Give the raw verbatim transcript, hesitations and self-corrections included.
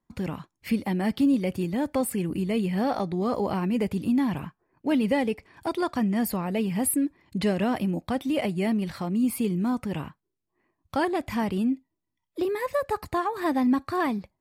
في الأماكن التي لا تصل إليها أضواء أعمدة الإنارة، ولذلك أطلق الناس عليها اسم جرائم قتل أيام الخميس الماطرة. قالت هارين: لماذا تقطع هذا المقال؟